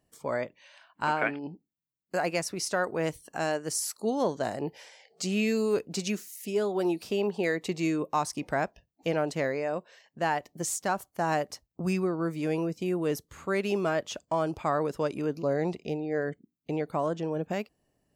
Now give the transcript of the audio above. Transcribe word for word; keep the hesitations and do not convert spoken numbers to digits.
for it. Um, okay. I guess we start with uh, the school then. Do you did you feel when you came here to do OSCE Prep in Ontario that the stuff that we were reviewing with you was pretty much on par with what you had learned in your in your college in Winnipeg?